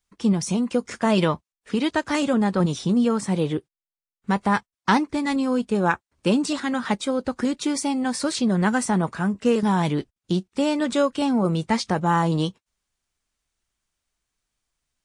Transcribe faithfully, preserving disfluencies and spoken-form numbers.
機の線極回路、フィルタ回路などに頻用される。また、アンテナにおいては、電磁波の波長と空中線の素子の長さの関係がある、一定の条件を満たした場合に、